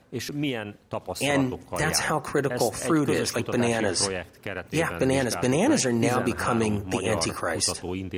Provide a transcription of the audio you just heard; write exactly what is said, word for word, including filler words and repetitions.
és milyen tapasztalatokkal jár. And that's how critical fruit is, like bananas. Yeah, bananas. Bananas are now becoming the Antichrist.